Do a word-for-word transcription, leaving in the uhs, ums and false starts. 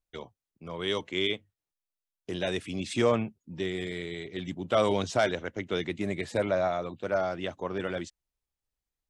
No veo que en la definición del diputado González respecto de que tiene que ser la doctora Díaz Cordero la vicepresidenta